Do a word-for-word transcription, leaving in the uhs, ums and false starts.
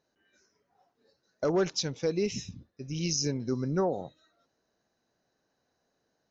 Awal d tanfalit d yizem d umennuɣ.